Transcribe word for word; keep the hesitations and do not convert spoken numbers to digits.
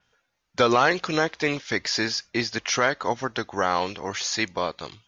The line connecting fixes is the track over the ground or sea bottom.